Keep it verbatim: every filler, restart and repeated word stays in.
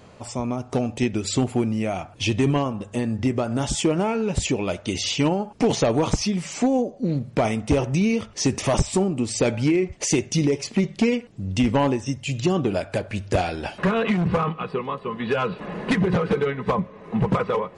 Fama Kanté de Symphonia. Je demande un débat national sur la question pour savoir s'il faut ou pas interdire cette façon de s'habiller, s'est-il expliqué devant les étudiants de la capitale. Quand une femme a seulement son visage, qui peut savoir c'est une femme? On ne peut pas savoir.